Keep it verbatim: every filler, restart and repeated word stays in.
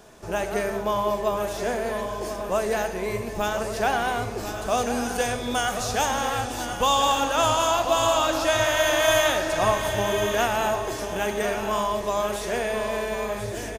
رگ ما باشه باید این پرچم تا روز محشر بالا باشه، تا خونم رگ ما باشه.